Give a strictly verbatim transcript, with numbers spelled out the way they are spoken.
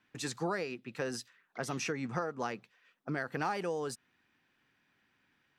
which is great because, as I'm sure you've heard, like American Idol is